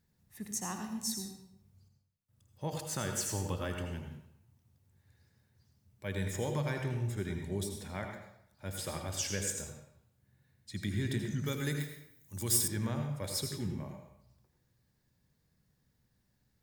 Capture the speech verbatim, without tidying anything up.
fügt Sarah hinzu. Hochzeitsvorbereitungen. Bei den Vorbereitungen für den großen Tag half Sarahs Schwester. Sie behielt den Überblick und wusste immer, was zu tun war.